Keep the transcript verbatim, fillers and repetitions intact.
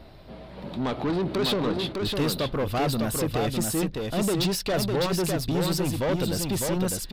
Uma coisa impressionante. O texto aprovado na C T F C ainda diz que as bordas e pisos em volta das piscinas